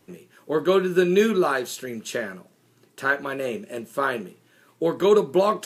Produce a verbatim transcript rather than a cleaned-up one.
me. Or go to the new live stream channel. Type my name and find me. Or go to Blog